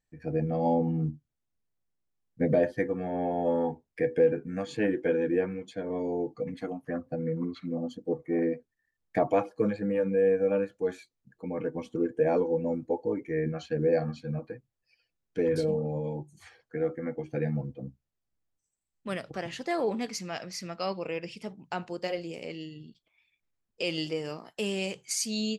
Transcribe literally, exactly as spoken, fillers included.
Fíjate, no me parece como que per- no sé, perdería mucha, mucha confianza en mí mismo, no sé por qué. Capaz con ese millón de dólares, pues como reconstruirte algo, ¿no? Un poco y que no se vea, no se note, Sí. pero uf, creo que me costaría un montón. Bueno, para yo te hago una que se me, se me acaba de ocurrir. Dijiste amputar el, el, el dedo. Eh, si